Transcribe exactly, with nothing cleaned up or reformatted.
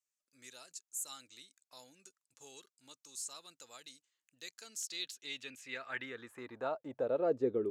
Mirage, Sangli, ಔಂಧ್, Bhor ಮತ್ತು Sawantwadi Deccan States ಏಜೆನ್ಸಿಯ ಅಡಿಯಲ್ಲಿ ಸೇರಿದ ಇತರ ರಾಜ್ಯಗಳು.